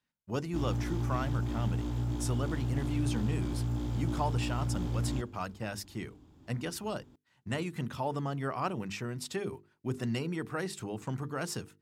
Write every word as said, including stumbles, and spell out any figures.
Whether you love true crime or comedy, celebrity interviews or news, you call the shots on what's in your podcast queue. And guess what? Now you can call them on your auto insurance too with the Name Your Price tool from Progressive.